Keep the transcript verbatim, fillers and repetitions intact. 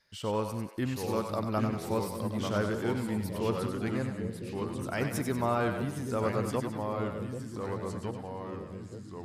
Chancen im Slot am langen Pfosten die Scheibe irgendwie ins Tor zu bringen. Das einzige Mal, wie sie es aber dann doch mal